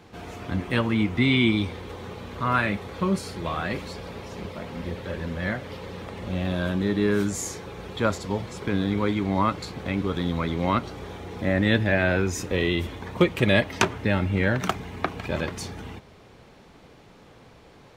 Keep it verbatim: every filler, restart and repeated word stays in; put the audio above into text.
an L E D high post light. Let's see if I can get that in there. And it is adjustable, spin it any way you want, angle it any way you want. And it has a quick connect down here. Got it